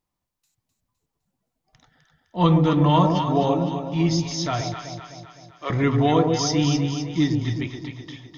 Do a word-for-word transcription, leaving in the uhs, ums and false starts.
On the north wall, east side, a reward scene is depicted.